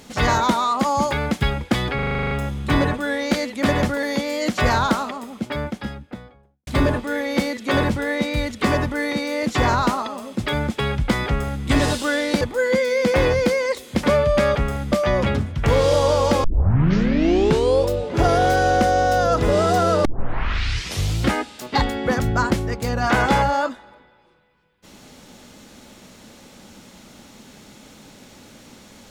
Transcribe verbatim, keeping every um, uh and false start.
y'all. Give me the bridge, give me the bridge, y'all. Give me the bridge, give me the bridge, give me the bridge, y'all. Give me the bridge, bridge. Ooh, ooh, ooh. Oh, oh. Everybody get up.